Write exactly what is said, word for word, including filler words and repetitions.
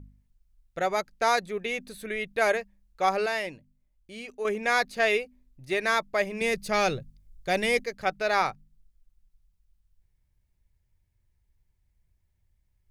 प्रवक्ता Judith Sluiter कहलनि, ई ओहिना छै जेना पहिने छल, कनेक खतरा।